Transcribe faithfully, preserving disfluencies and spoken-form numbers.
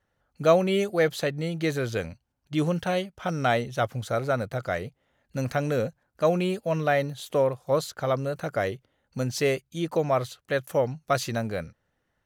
गावनि वेबसाइटनि गेजेरजों दिहुनथाइ फाननाय जाफुंसार जानो थाखाय नोंथांनो गावनि अनलाइन स्ट'र ह'स्ट खालामनो थाखाय मोनसे ई-कमार्स प्लेटफर्म बासिनांगोन।